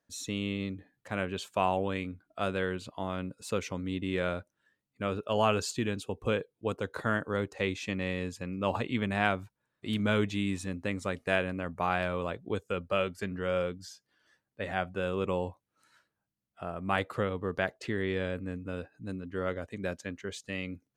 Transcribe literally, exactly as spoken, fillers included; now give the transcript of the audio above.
seeing kind of just following others on social media, you know, a lot of students will put what their current rotation is, and they'll even have emojis and things like that in their bio, like with the bugs and drugs. They have the little uh, microbe or bacteria and then the and then the drug. I think that's interesting.